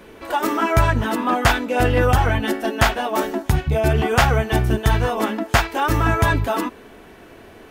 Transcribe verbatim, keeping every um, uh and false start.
Come around, I'm around, girl, you are not another one. Girl, you are not another one. Come around, come.